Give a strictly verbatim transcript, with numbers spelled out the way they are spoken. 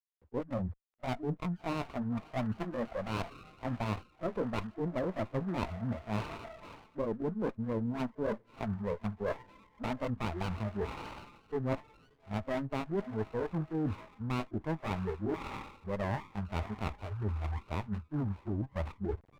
của mình và biến anh ta thành một phần trong đời của bạn. Anh ta có cùng bạn chiến đấu và chống lại người ta để biến một người ngoài cuộc thành người trong cuộc. Bạn cần phải làm hai việc. Thứ nhất là cho anh ta biết một số thông tin mà chỉ có vài người biết, do đó anh ta sẽ cảm thấy mình là một cá nhân ưu tú và đặc biệt.